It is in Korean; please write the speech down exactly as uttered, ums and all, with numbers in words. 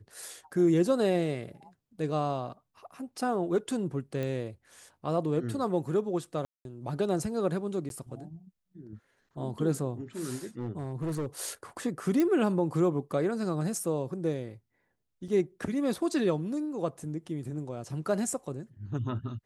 그 예전에 내가 하- 한창 웹툰 볼 때, 아, 나도 웹툰 음. 한번 그려보고 싶다라는 막연한 생각을 해본 적이 있었거든. 어, 음. 어, 그것도 그래서, 엄청난데? 응. 어, 그래서 혹시 그림을 한번 그려볼까 이런 생각은 했어. 근데 이게 그림에 소질이 없는 것 같은 느낌이 드는 거야. 잠깐 했었거든.